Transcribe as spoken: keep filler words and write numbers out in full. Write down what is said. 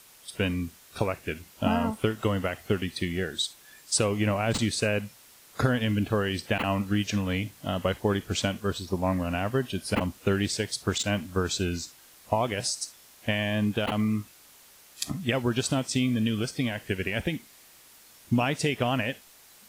it's been collected, wow. uh, thir- going back thirty-two years. So, you know, as you said, current inventory is down regionally uh, by forty percent versus the long-run average. It's down thirty-six percent versus August. And, um, yeah, we're just not seeing the new listing activity. I think my take on it,